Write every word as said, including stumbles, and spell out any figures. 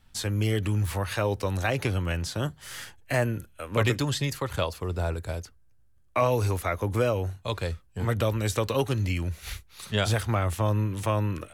Ze meer doen voor geld dan rijkere mensen. En maar dit doen ze niet voor het geld, voor de duidelijkheid. Oh, heel vaak ook wel. Oké. Okay, ja. Maar dan is dat ook een deal. Ja. Zeg maar van... van